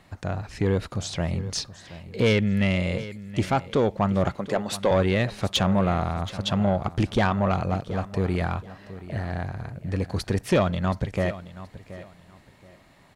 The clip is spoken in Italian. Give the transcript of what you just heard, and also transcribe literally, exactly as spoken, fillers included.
Theory of Constraints, e, e di fatto quando raccontiamo storie facciamo la, facciamo, applichiamo la, la, la teoria eh, delle costrizioni, no? Perché